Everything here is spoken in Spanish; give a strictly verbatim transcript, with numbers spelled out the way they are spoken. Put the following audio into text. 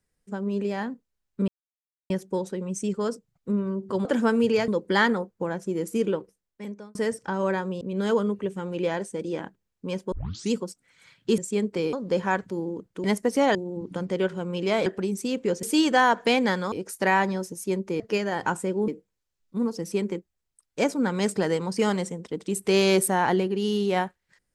familia, mi, mi esposo y mis hijos, mmm, como otra familia, no plano, por así decirlo. Entonces, ahora mi, mi nuevo núcleo familiar sería mi esposo y mis hijos. Y se siente, ¿no?, dejar tu, tu, en especial tu, tu anterior familia. Al principio, sí da pena, ¿no? Extraño, se siente, queda a segundo, uno se siente, es una mezcla de emociones entre tristeza, alegría.